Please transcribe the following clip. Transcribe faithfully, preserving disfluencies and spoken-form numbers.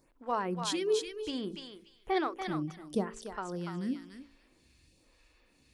Why, Jimmy B. Pendleton, gasped Pollyanna.